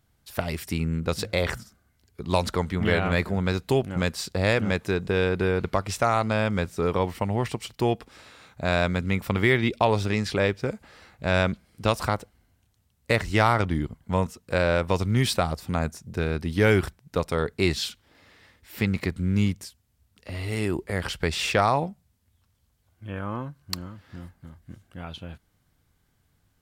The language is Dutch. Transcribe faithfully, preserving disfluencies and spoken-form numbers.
vijftien, dat ze echt landskampioen werden. Ja. Mee konden met de top, ja. met, hè, ja. met de, de, de, de Pakistanen, met Robert van der Horst op zijn top, uh, met Mink van der Weerde die alles erin sleepte. Uh, dat gaat echt jaren duren. Want uh, wat er nu staat vanuit de, de jeugd dat er is, vind ik het niet heel erg speciaal. Ja, ja, ja, ja. ja zo.